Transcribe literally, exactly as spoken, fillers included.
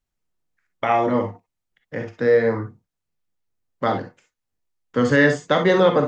Ah, bro. Este, vale. Entonces, ¿estás viendo la pantalla?